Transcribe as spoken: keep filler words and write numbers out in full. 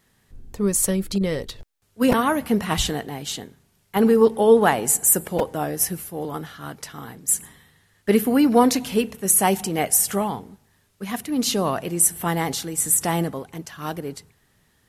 through a safety net. We are a compassionate nation, and we will always support those who fall on hard times. But if we want to keep the safety net strong, we have to ensure it is financially sustainable and targeted.